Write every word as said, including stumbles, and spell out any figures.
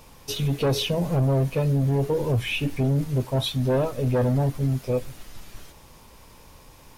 La classification American Bureau of Shipping le considère également comme tel.